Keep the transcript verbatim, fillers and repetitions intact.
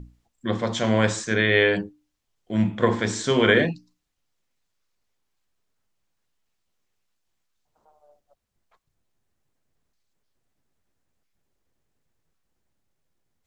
Lo facciamo essere un professore?